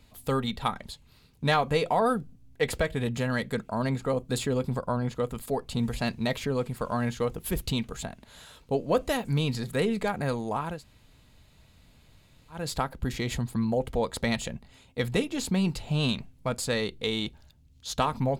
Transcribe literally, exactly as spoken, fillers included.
thirty times. Now, they are expected to generate good earnings growth. This year looking for earnings growth of fourteen percent. Next year looking for earnings growth of fifteen percent. But what that means is they've gotten a lot of, a lot of stock appreciation from multiple expansion. If they just maintain, let's say, a stock multiple